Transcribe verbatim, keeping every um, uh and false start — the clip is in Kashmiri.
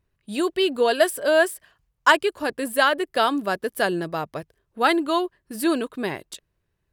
یو پی گولس ٲس اکہ کھۄتہٕ زیادٕ کم وتہٕ ژلنہٕ باپتھ، وۄنۍ گوٚو زیوٗنُکھ میچ۔